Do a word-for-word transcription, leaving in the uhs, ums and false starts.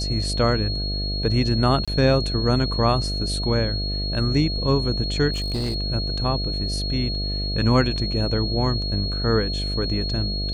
he started, but he did not fail to run across the square and leap over the church gate at the top of his speed in order to gather warmth and courage for the attempt.